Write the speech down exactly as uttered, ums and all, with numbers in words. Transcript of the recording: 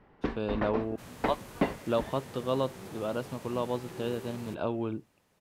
لو خط لو خط غلط يبقى الرسمة كلها باظت، تعيدها تاني من الأول.